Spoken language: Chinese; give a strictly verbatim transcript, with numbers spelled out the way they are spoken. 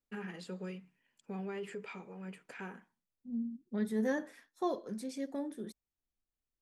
他还是会往外去跑，往外去看。嗯，我觉得后这些公主。